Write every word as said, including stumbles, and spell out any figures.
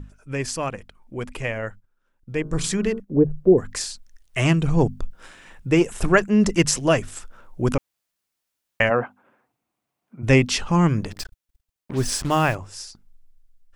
They sought it with care. They pursued it with forks and hope. They threatened its life with a fire. They charmed it with smiles.